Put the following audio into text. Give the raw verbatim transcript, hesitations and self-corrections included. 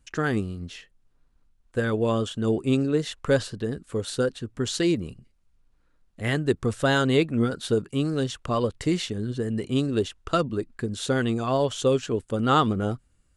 strange. There was no English precedent for such a proceeding, and the profound ignorance of English politicians and the English public concerning all social phenomena